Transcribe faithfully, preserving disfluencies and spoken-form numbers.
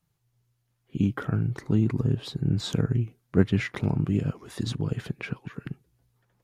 He currently lives in Surrey, British Columbia with his wife and children.